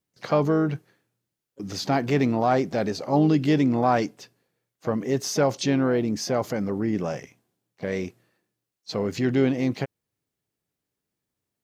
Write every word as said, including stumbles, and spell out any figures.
covered, that's not getting light, that is only getting light from its self-generating self and the relay. Okay, so if you're doing M K